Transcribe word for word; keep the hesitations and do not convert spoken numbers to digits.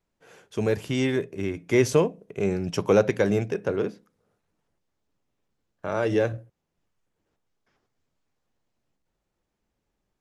Sumergir eh, queso en chocolate caliente, tal vez. Ah, ya.